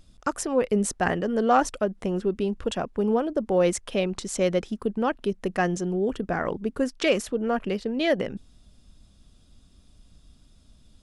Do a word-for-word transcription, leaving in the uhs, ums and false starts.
Oxen were inspanned, and the last odd things were being put up when one of the boys came to say that he could not get the guns and water barrel because Jess would not let him near them.